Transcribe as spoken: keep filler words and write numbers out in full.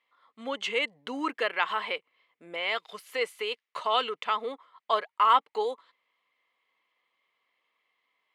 مجھے دور کر رہا ہے۔ میں غصے سے کھول اٹھا ہوں اور آپ کو